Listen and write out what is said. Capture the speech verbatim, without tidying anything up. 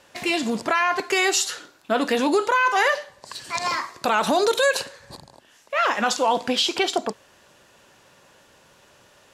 Kist, goed praten, Kist. Nou, doe Kist wel goed praten, hè? Praat honderd uit. Ja, en als je al een pisje kist op een